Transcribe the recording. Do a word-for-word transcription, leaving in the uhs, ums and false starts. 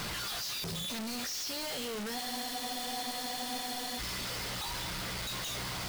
The next year he ran.